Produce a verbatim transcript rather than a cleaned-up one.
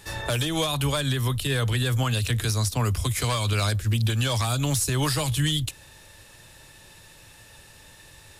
Léo Ardurel l'évoquait brièvement il y a quelques instants. Le procureur de la République de Niort a annoncé aujourd'hui